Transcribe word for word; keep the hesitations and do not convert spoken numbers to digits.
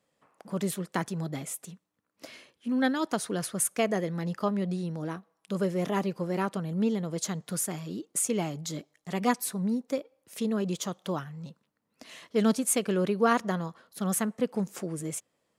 con risultati modesti. In una nota sulla sua scheda del manicomio di Imola, dove verrà ricoverato nel millenovecentosei, si legge «Ragazzo mite fino ai diciotto anni». Le notizie che lo riguardano sono sempre confuse.